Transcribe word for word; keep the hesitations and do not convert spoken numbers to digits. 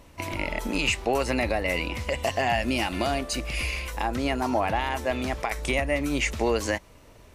É, minha esposa, né, galerinha? Minha amante, a minha namorada, a minha paquera é minha esposa.